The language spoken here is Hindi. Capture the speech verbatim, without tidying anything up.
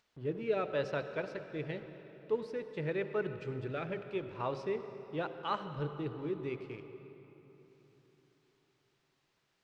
यदि आप ऐसा कर सकते हैं तो उसे चेहरे पर झुंझलाहट के भाव से या आह भरते हुए देखें।